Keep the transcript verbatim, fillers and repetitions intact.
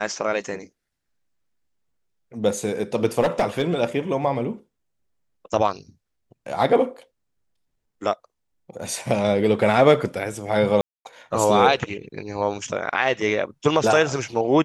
عايز اتفرج عليه تاني. بس طب اتفرجت على الفيلم الاخير اللي هم عملوه؟ طبعا. عجبك؟ لا. بس لو كان عجبك كنت احس بحاجه غلط. هو اصل عادي يعني، هو مش عادي يعني. طول ما ستايلز لا، مش موجود